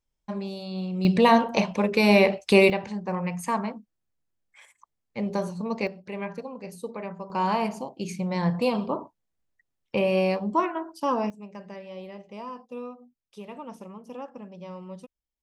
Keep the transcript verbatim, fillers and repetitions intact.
Mi, mi plan es porque quiero ir a presentar un examen. Entonces, como que primero estoy como que súper enfocada a eso y si me da tiempo, eh, bueno, sabes, me encantaría ir al teatro. Quiero conocer Montserrat, pero me llama mucho.